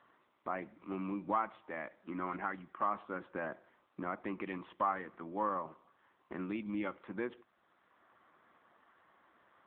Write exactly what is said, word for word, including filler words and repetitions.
like when we watched that, you know, and how you process that, you know, I think it inspired the world and lead me up to this